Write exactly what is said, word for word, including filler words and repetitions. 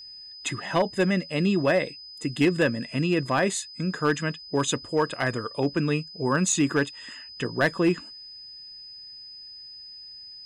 to help them in any way, to give them in any advice, encouragement, or support, either openly or in secret, directly